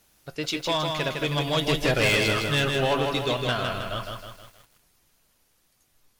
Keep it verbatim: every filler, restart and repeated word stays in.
Partecipò anche la prima moglie Teresa nel ruolo di Donna Anna.